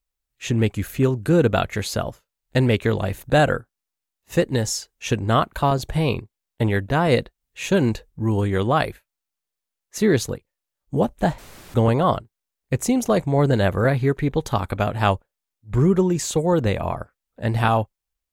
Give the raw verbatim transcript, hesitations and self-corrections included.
should make you feel good about yourself and make your life better. Fitness should not cause pain, and your diet shouldn't rule your life. Seriously, what the heck is going on? It seems like more than ever I hear people talk about how brutally sore they are and how